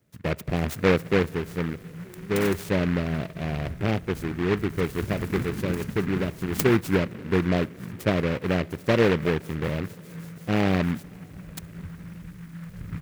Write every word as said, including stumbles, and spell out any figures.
That's possible. Of course, there's some there is some uh, uh, hypocrisy here because Republicans are saying it could be left to the states, yet they might try to enact a federal abortion ban. Um,